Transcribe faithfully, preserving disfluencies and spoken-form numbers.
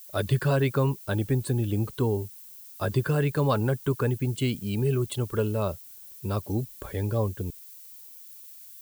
అధికారికం అనిపించని లింక్తో అధికారికం అన్నట్టు కనిపించే ఈమెయిల్ వచ్చినప్పుడల్లా నాకు భయంగా ఉంటుంది.